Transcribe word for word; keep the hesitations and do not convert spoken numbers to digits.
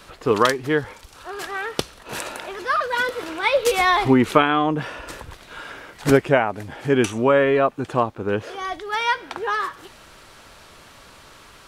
to the right here. Uh-huh. If we go around to the right here. We found the cabin. It is way up the top of this. Yeah, it's way up top.